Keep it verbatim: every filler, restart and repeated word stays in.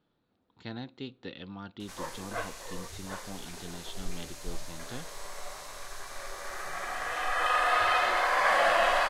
Can I take the M R T to Johns Hopkins Singapore International Medical Centre?